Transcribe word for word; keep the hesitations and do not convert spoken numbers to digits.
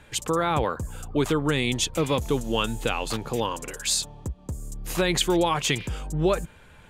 per hour with a range of up to one thousand kilometers. Thanks for watching. What